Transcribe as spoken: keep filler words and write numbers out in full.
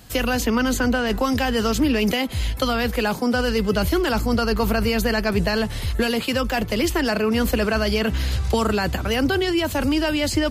Cierra la Semana Santa de Cuenca de dos mil veinte, toda vez que la Junta de Diputación de la Junta de Cofradías de la capital lo ha elegido cartelista en la reunión celebrada ayer por la tarde. Antonio Díaz Arnido había sido